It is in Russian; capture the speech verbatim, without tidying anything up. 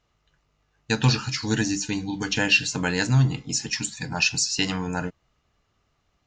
Я тоже хочу выразить свои глубочайшие соболезнования и сочувствие нашим соседям в Норвегии.